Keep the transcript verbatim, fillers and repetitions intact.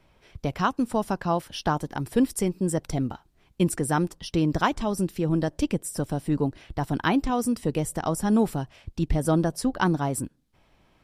Der Kartenvorverkauf startet am fünfzehnten September. Insgesamt stehen dreitausendvierhundert Tickets zur Verfügung, davon tausend für Gäste aus Hannover, die per Sonderzug anreisen.